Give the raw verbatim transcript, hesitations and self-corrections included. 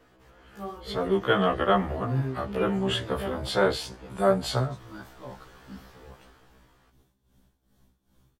Segur que en el gran món aprèn música francès, dansa...